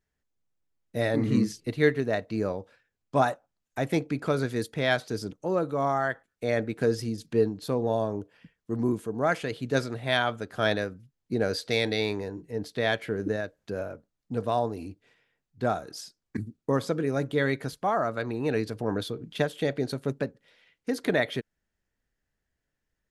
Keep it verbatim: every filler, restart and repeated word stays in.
And mm-hmm. he's adhered to that deal. But I think because of his past as an oligarch and because he's been so long removed from Russia, he doesn't have the kind of, you know, standing and, and stature that uh, Navalny does. Or somebody like Garry Kasparov. I mean, you know, he's a former chess champion and so forth, but his connection